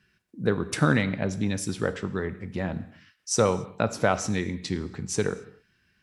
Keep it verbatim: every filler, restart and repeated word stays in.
they're returning as Venus is retrograde again. So that's fascinating to consider.